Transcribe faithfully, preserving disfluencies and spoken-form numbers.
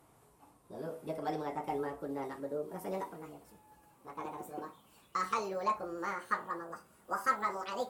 Lalu dia kembali mengatakan ma kunna na'budu, rasanya enggak pernah ya Rasul. Maka kata Rasulullah, ahallu lakum ma harramallah wa harramu 'alaikum